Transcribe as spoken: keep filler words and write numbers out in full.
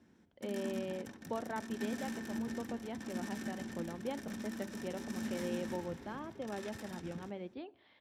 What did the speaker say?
eh, por rapidez, ya que son muy pocos días que vas a estar en Colombia. Entonces te sugiero como que de Bogotá te vayas en avión a Medellín